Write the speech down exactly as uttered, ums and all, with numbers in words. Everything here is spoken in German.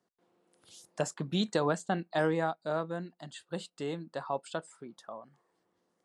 Das Gebiet der Western Area Urban entspricht dem der Hauptstadt Freetown.